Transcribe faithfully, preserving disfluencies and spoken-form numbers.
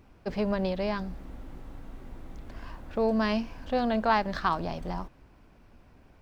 เพลงวันนี้หรือยังรู้ไหมเรื่องนั้นกลายเป็นข่าวใหญ่ไปแล้ว